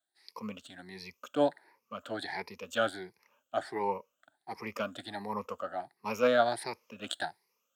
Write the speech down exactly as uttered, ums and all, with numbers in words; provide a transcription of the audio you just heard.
コミュニティのミュージックと、まあ、当時流行っていたジャズ、アフロ、アフリカン的なものとかが混ざり合わさってできた